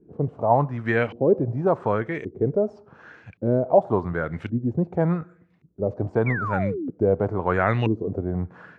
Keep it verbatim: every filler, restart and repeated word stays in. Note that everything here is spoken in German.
von Frauen, die wir heute in dieser Folge, ihr kennt das, äh, auslosen werden. Für die, die es nicht kennen, Last Game Standing ist ein, der Battle Royale Modus unter den